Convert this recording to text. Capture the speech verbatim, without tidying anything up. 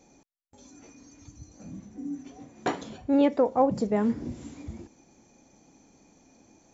нету а у тебя